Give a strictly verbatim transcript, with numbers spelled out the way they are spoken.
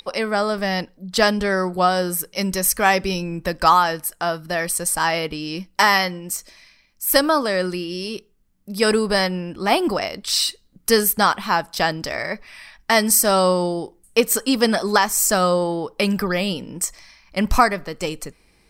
irrelevant gender was in describing the gods of their society. And similarly, Yoruban language does not have gender. And so it's even less so ingrained in part of the day-to-day.